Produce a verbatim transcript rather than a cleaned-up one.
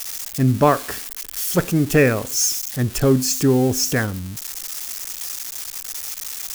and bark, flicking tails, and toadstool stems.